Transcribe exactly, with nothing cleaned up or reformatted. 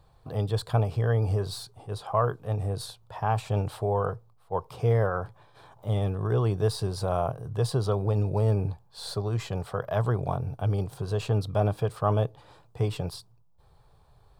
and just kind of hearing his his heart and his passion for for care. And really, this is a, this is a win-win solution for everyone. I mean, physicians benefit from it, patients